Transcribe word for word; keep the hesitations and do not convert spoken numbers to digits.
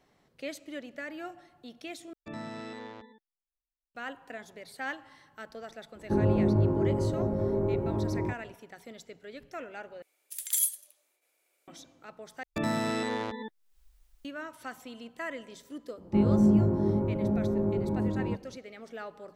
qué es prioritario y qué es un transversal a todas las concejalías. Y por eso eh, vamos a sacar a licitación este proyecto a lo largo de apostar facilitar el disfruto de ocio en espacios, en espacios abiertos, y teníamos la oportunidad